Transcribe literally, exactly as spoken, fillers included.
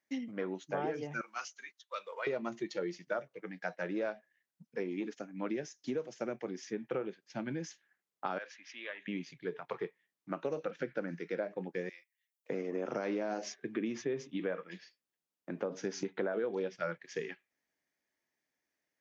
Me gustaría Vaya. visitar Maastricht cuando vaya a Maastricht a visitar, porque me encantaría revivir estas memorias. Quiero pasarla por el centro de los exámenes a ver si sigue ahí mi bicicleta, porque me acuerdo perfectamente que era como que de, eh, de rayas grises y verdes. Entonces, si es que la veo, voy a saber qué es ella.